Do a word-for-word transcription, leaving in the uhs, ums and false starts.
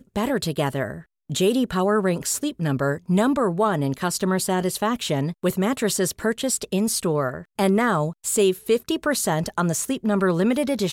better together. J D Power ranks Sleep Number number one in customer satisfaction with mattresses purchased in-store. And now, save fifty percent on the Sleep Number limited edition